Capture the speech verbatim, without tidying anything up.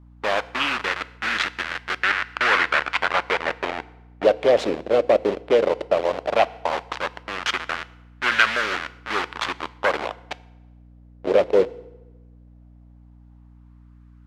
ja viiden viisikymmentä puolivälissä rakennetun ja käsin repatun kerrostalon rappauksen uusinnan ynnä muun julkisivut korjattu. Urakoi